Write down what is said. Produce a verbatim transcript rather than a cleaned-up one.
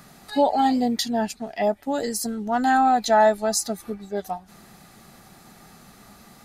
Portland International Airport is a one-hour drive west of Hood River.